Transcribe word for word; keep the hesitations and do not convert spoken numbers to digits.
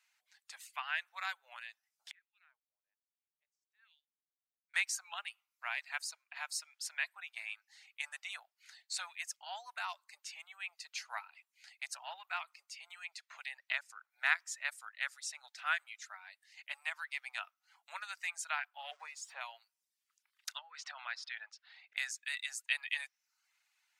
to find what I wanted, get what I wanted, and still make some money, right? Have some have some, some equity gain in the deal. So it's all about continuing to try. It's all about continuing to put in effort, max effort every single time you try, and never giving up. One of the things that I always tell always tell my students is is and, and it,